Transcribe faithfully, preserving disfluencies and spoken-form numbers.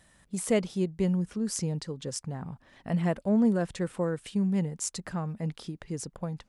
He said he had been with Lucy until just now, and had only left her for a few minutes to come and keep his appointment.